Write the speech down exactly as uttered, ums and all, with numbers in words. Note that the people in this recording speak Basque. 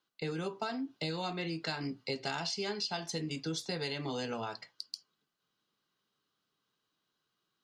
Europan, Hego Amerikan eta Asian saltzen dituzte bere modeloak.